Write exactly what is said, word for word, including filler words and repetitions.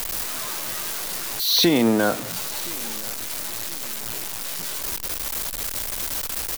Sin